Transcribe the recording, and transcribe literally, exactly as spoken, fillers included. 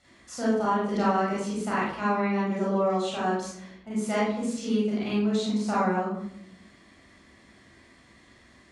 So thought the dog as he sat cowering under the laurel shrubs and set his teeth in anguish and sorrow.